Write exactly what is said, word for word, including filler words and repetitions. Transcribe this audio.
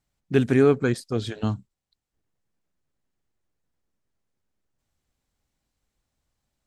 Del periodo Pleistoceno.